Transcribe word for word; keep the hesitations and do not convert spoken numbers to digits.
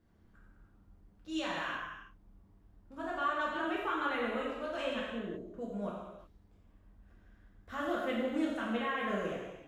เกลียดอ่ะก็จะว่าเราเราไม่ฟังอะไรเลยว่าตัวเองอ่ะถูกถูกหมดพาสเวิร์ดเฟซบุ๊กยังจำไม่ได้เลยอ่ะ